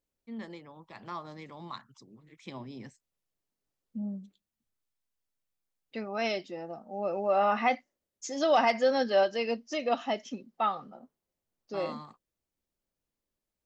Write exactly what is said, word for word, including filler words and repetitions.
新的那种感到的那种满足，就挺有意思。嗯，对，我也觉得，我我还其实我还真的觉得这个这个还挺棒的。对，嗯，